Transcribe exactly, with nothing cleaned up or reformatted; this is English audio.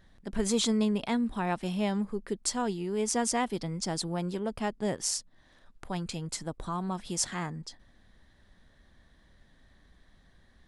The position in the empire of him who could tell you is as evident as when you look at this," pointing to the palm of his hand.